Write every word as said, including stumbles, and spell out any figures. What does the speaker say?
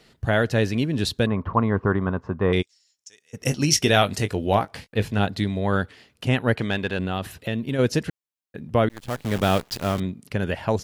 prioritizing, even just spending twenty or thirty minutes a day to at least get out and take a walk, if not do more. Can't recommend it enough. And, you know, it's interesting, Bob, you're talking about um, kind of the health